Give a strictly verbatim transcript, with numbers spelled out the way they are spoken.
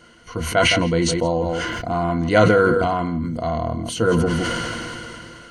professional baseball. Um, the other um, um, sort of